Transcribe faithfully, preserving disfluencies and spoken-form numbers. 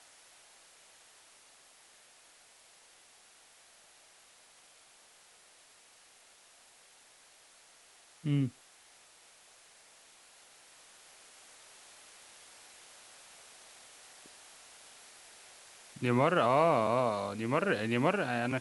إمم. نيمار اه اه نيمار نيمار انا